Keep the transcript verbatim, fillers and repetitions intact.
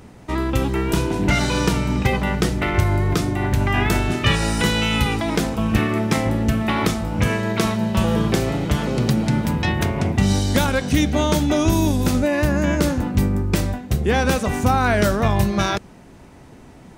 Gotta keep on moving. Yeah, there's a fire on my